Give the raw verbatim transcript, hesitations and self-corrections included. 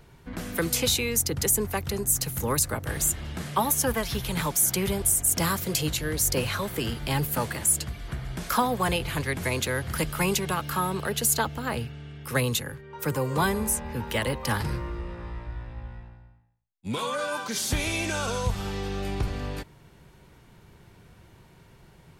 From tissues to disinfectants to floor scrubbers. Also that he can help students, staff, and teachers stay healthy and focused. Call one eight hundred Grainger, click Grainger dot com, or just stop by. Grainger, for the ones who get it done. Moto Casino.